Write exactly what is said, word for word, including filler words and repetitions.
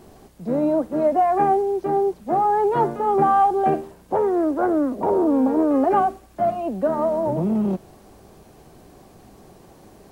Do you hear their engines roaring out so loudly? Boom, boom, boom, boom, and off they go. Boom.